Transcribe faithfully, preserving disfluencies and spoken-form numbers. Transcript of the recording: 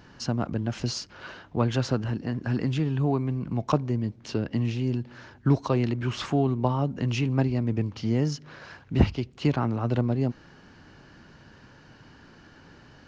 السماء بالنفس والجسد. هالإنجيل اللي هو من مقدمة إنجيل لوقا اللي بيوصفوه البعض إنجيل مريم بامتياز، بيحكي كتير عن العذراء مريم.